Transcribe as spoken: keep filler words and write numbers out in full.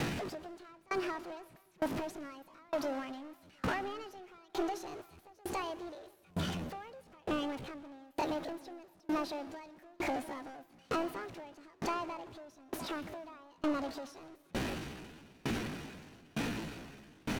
Shipping tabs on health risks with personalized allergy warnings, or managing chronic conditions such as diabetes. Ford is partnering with companies that make instruments to measure blood glucose levels and software to help diabetic patients track their diet and medications.